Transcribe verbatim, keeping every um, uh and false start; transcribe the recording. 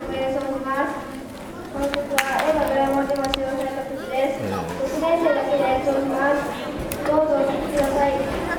ろくねん生だけで演奏します。どうぞお聴きください。